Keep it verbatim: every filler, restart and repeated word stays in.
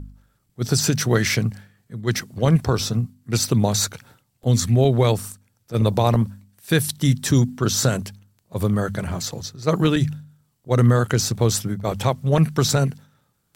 with a situation in which one person, Mister Musk, owns more wealth than the bottom fifty-two percent of American households. Is that really what America is supposed to be about? Top one percent